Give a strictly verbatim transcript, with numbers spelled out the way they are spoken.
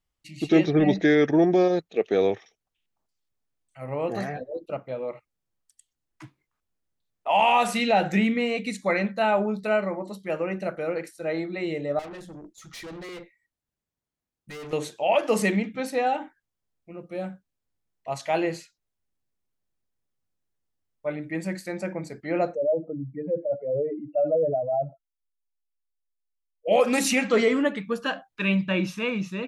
Yo entonces diecisiete busqué rumba, trapeador. arroba Ah, trapeador. Oh, sí, la Dreame X cuarenta Ultra, robot aspirador y trapeador extraíble y elevable, su succión de, de dos, oh, doce mil P S A, uno P A, pascales. Para limpieza extensa con cepillo lateral, con limpieza de trapeador y tabla de lavar. Oh, no es cierto, y hay una que cuesta treinta y seis, ¿eh?